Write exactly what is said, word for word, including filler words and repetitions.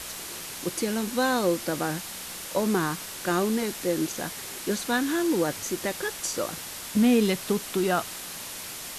Mutta siellä on valtava oma kauneutensa, jos vaan haluat sitä katsoa. Meille tuttuja